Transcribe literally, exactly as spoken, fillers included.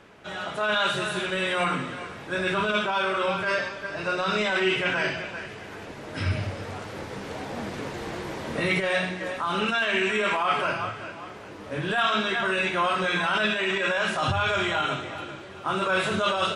സിനിമയോടും ഇതിന്റെ ചുമതലക്കാരോടും ഒക്കെ എന്റെ നന്ദി അറിയിക്കട്ടെ. എനിക്ക് അന്ന് എഴുതിയ പാട്ട് എല്ലാം ഒന്നും ഇപ്പോഴെനിക്ക് ഓർമ്മയില്ല. ഞാനെല്ലാം എഴുതിയത് സഭാകവിയാണ്. അന്ന് പരിശുദ്ധ